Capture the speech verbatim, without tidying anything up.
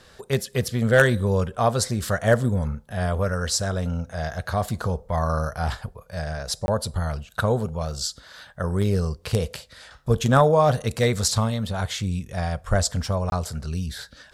It's it's been very good, obviously, for everyone, uh, whether they're selling a, a coffee cup or a, a sports apparel. COVID was a real kick. But you know what? It gave us time to actually uh, press Control Alt and Delete